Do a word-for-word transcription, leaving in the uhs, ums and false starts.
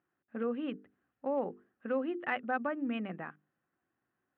ᱨᱳᱦᱤᱛ, ᱳ ᱨᱳᱦᱤᱛ ᱟᱡ ᱵᱟᱵᱟᱧ ᱢᱮᱱ ᱮᱫᱟ ᱾